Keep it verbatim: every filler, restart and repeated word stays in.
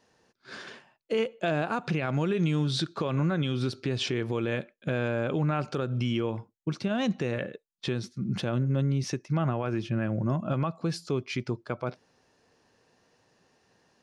E eh, apriamo le news con una news spiacevole, eh, un altro addio. Ultimamente, cioè, cioè ogni settimana quasi ce n'è uno, eh, ma questo ci tocca particolarmente.